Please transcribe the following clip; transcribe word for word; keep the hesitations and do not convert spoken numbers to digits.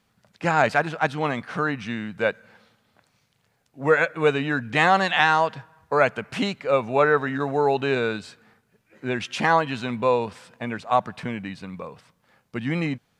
Guys, I just, I just want to encourage you that whether you're down and out or at the peak of whatever your world is, there's challenges in both and there's opportunities in both. But you need